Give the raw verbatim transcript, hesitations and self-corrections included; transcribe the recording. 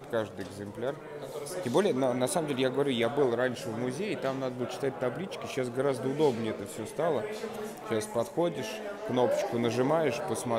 Каждый экземпляр. Тем более, на, на самом деле, я говорю, я был раньше в музее, там надо было читать таблички, сейчас гораздо удобнее это все стало. Сейчас подходишь, кнопочку нажимаешь, посмотришь.